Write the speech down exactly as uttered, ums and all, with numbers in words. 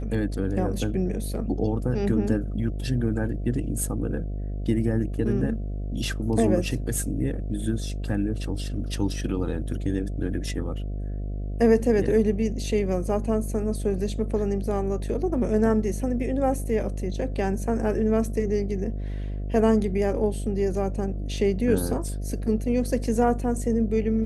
Evet öyle ya. Yanlış Ben bilmiyorsam. bu orada Hı hı. gönder yurt dışına gönderdikleri insanları geri geldiklerinde Hı. iş bulma zorluğu Evet. çekmesin diye yüzde yüz kendileri çalışır, çalıştırıyorlar yani Türkiye Devleti'nde öyle bir şey var. Evet evet Yani öyle bir şey var. Zaten sana sözleşme falan imzalatıyorlar ama önemli değil. Sana bir üniversiteye atayacak. Yani sen eğer üniversiteyle ilgili herhangi bir yer olsun diye zaten şey diyorsan evet. sıkıntın yoksa ki zaten senin bölümün